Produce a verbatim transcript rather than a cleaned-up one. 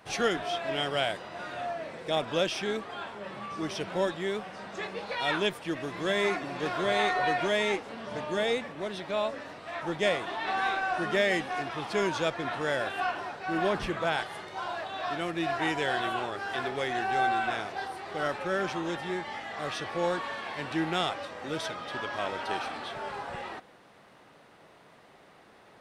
Troops in Iraq, God bless you. We support you. I lift your brigade, brigade, brigade, brigade, what is it called? Brigade. Brigade and platoons up in prayer. We want you back. You don't need to be there anymore in the way you're doing it now. But our prayers are with you, our support, and do not listen to the politicians.